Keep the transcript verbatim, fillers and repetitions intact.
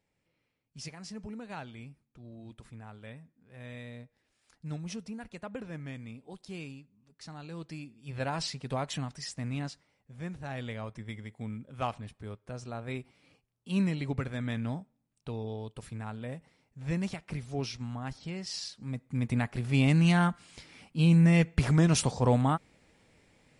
Η σεκάνηση είναι πολύ μεγάλη του, του φινάλε. Ε, νομίζω ότι είναι αρκετά μπερδεμένη. Οκ, okay, ξαναλέω ότι η δράση και το action αυτής της ταινίας δεν θα έλεγα ότι διεκδικούν δάφνης ποιότητας. Δηλαδή, είναι λίγο μπερδεμένο το, το φινάλε. Δεν έχει ακριβώς μάχες με, με την ακριβή έννοια. Είναι πυγμένο στο χρώμα.